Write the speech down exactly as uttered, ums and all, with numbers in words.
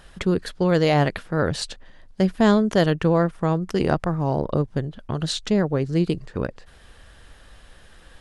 to explore the attic first, they found that a door from the upper hall opened on a stairway leading to it.